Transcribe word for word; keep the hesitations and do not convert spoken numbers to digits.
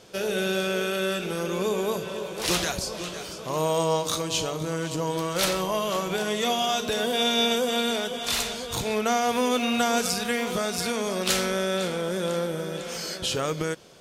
رو دو دست آخ شب جمعه ها به یادت خونمون نظری فزونه شب